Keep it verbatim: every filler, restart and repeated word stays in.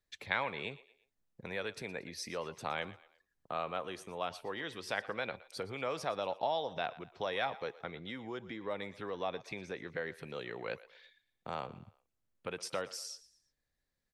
County, and the other team that you see all the time, um, at least in the last four years, was Sacramento. So who knows how that'll all of that would play out? But I mean, you would be running through a lot of teams that you're very familiar with. Um, but it starts